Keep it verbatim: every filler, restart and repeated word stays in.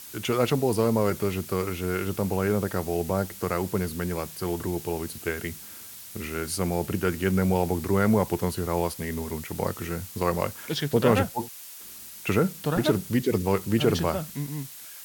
Čo, na čom bolo zaujímavé to, že, to že, že tam bola jedna taká voľba, ktorá úplne zmenila celú druhú polovicu tej hry. Že si sa mohol pridať k jednému alebo k druhému a potom si hral vlastne inú hru, čo bolo akože zaujímavé. Počkej, potom, že po... Čože? Witcher, Witcher dva. Witcher dva.